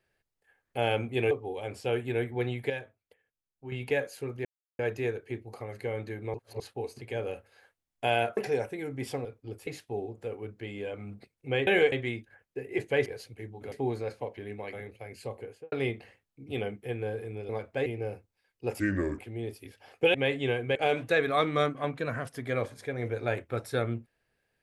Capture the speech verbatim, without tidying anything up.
Um, you know, and so you know when you get when you get sort of the idea that people kind of go and do multiple sports together. Uh, I think it would be some Latisse ball that would be um, made. Anyway, maybe if basically some people go, ball is less popular, you might go and playing soccer. Certainly, you know, in the in the like Latina Latino communities. But it may, you know, it may, um, David, I'm um, I'm going to have to get off. It's getting a bit late, but um,